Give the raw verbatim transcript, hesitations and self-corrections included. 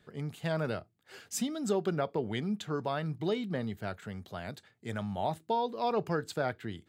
in Canada. Siemens opened up a wind turbine blade manufacturing plant in a mothballed auto parts factory